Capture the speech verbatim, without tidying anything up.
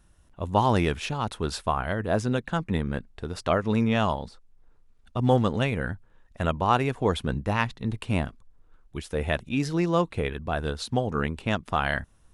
A volley of shots was fired as an accompaniment to the startling yells. A moment later, and a body of horsemen dashed into camp, which they had easily located by the smoldering campfire.